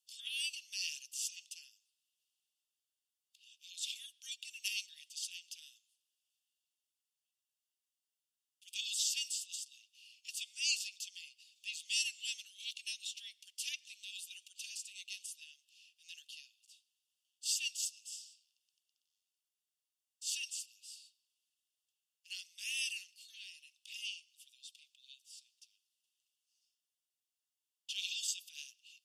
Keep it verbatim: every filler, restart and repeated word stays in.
crying and mad at the same time. I was heartbroken and angry at the same time. For those senselessly, it's amazing to me, these men and women are walking down the street protecting those that are protesting against them and then are killed. Senseless. Senseless. And I'm mad and I'm crying in pain for those people all at the same time. Jehoshaphat